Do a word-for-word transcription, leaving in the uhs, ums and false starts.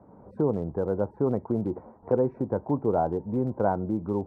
Interrogazione, quindi crescita culturale di entrambi i gruppi